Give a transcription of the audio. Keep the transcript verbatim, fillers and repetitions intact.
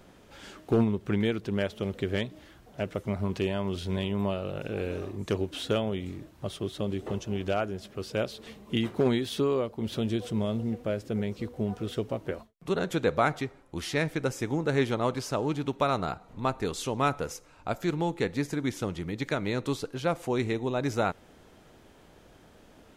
como no primeiro trimestre do ano que vem, né, para que nós não tenhamos nenhuma é, interrupção e uma solução de continuidade nesse processo. E, com isso, a Comissão de Direitos Humanos me parece também que cumpre o seu papel. Durante o debate, o chefe da segunda Regional de Saúde do Paraná, Matheus Chomatas, afirmou que a distribuição de medicamentos já foi regularizada.